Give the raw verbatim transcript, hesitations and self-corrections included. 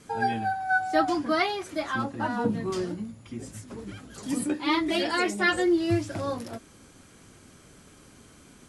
So Bugoy is the alpha of the group. And they are seven years old.